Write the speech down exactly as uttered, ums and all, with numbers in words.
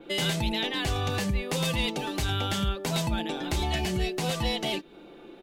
Amina na rozi wone tunga kwa pana amina kaze kote dek